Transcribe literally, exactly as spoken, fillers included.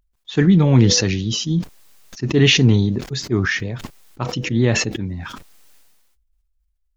Celui dont il s'agit ici, c'était l'échénéïde ostéochère, particulier à cette mère.